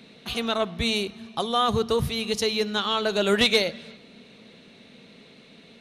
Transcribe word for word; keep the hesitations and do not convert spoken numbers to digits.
റബ്ബി അല്ലാഹു തൗഫീഖ് ചെയ്യുന്ന ആളുകൾ ഒഴികെ